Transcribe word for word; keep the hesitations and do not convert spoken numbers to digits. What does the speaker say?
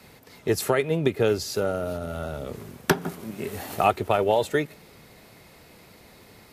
It's frightening because uh, Occupy Wall Street